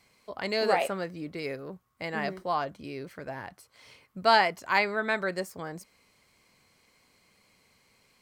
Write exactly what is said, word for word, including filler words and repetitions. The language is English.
I know that right. some of you do, and mm-hmm. I applaud you for that. But I remember this one.